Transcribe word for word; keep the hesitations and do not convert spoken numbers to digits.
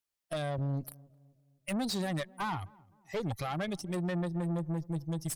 Um, en mensen zijn er A, helemaal klaar mee met die, met, met, met, met, met, met, met die